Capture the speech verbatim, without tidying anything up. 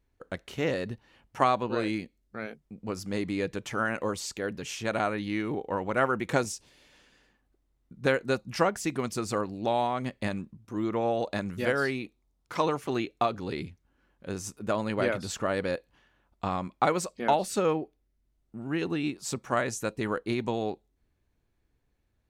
a kid probably right, right. was maybe a deterrent or scared the shit out of you or whatever, because the drug sequences are long and brutal and yes. very colorfully ugly is the only way yes. I can describe it. Um, I was yes. also really surprised that they were able